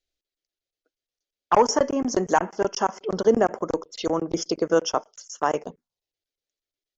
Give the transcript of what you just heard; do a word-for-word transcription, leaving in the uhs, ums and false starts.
Außerdem sind Landwirtschaft und Rinderproduktion wichtige Wirtschaftszweige.